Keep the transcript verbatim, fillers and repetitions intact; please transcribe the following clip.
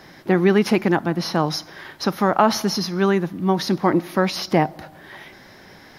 They're really taken up by the cells. So for us, this is really the most important first step